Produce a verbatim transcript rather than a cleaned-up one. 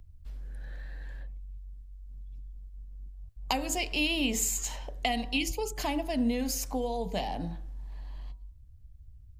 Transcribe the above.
I was at East, and East was kind of a new school then.